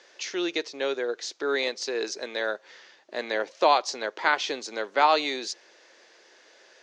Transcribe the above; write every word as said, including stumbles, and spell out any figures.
truly get to know their experiences and their and their thoughts and their passions and their values.